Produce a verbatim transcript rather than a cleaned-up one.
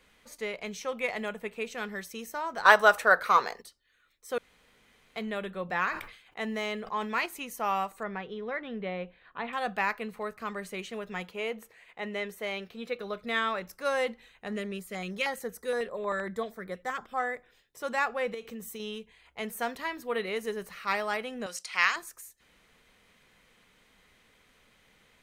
post it, and she'll get a notification on her Seesaw that I've left her a comment. So, and know to go back. And then on my Seesaw from my e-learning day, I had a back and forth conversation with my kids and them saying, can you take a look now? It's good. And then me saying, yes, it's good. Or don't forget that part. So that way they can see. And sometimes what it is, is it's highlighting those tasks